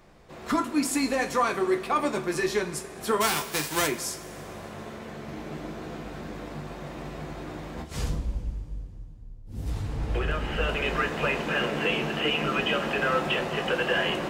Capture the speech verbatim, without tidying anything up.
Could we see their driver recover the positions throughout this race? Without serving a grid place penalty, the team have adjusted our objective for the day.